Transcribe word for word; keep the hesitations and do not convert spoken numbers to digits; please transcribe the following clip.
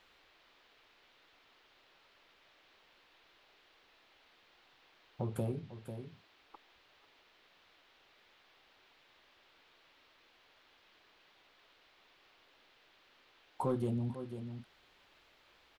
Ok, ok. Oye, nunca, oye, nunca.